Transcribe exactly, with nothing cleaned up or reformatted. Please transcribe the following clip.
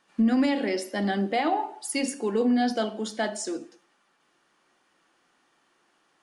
Només resten en peu sis columnes del costat sud.